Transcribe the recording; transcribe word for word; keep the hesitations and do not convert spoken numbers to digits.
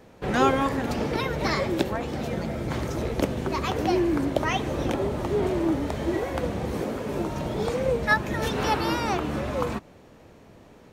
No, no, no. Play with us. Right here. The exit right here. How can we get in?